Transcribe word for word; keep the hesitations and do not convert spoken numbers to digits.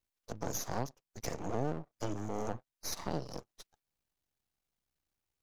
The Buzzsaw became more and more silent.